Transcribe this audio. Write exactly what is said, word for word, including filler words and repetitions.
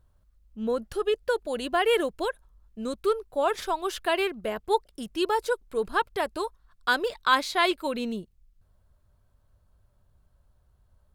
মধ্যবিত্ত পরিবারের ওপর নতুন কর সংস্কারের ব্যাপক ইতিবাচক প্রভাবটা তো আমি আশাই করিনি!